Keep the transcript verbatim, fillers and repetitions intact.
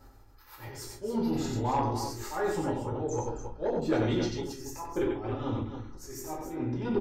responde um simulado, você faz uma prova, obviamente você está preparando, você está aprendendo